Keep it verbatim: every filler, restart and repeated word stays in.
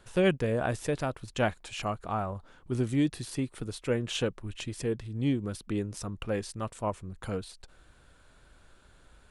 The third day I set out with Jack to Shark Isle, with a view to seek for the strange ship which he said he knew must be in some place not far from the coast.